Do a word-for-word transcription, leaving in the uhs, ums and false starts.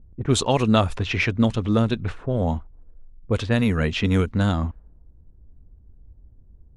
It was odd enough that she should not have learned it before, but at any rate she knew it now.